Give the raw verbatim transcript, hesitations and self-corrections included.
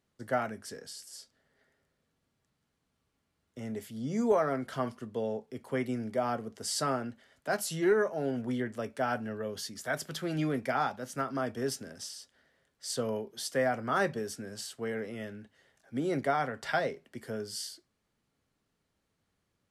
God exists. And if you are uncomfortable equating God with the sun, that's your own weird, like, God neuroses. That's between you and God. That's not my business. So stay out of my business, wherein me and God are tight, because